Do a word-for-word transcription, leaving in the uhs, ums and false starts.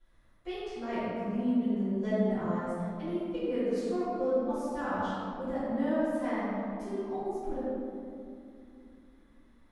Faint light gleamed in the leaden eyes, and he fingered the straw-colored moustache with that nervous hand until it almost put a